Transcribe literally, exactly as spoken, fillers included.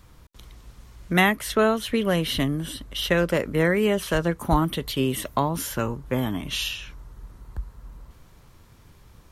Maxwell's relations show that various other quantities also vanish.